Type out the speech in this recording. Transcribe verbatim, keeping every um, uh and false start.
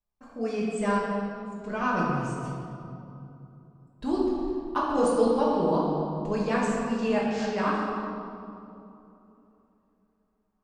Рахується в праведність. Тут апостол Павло пояснює шлях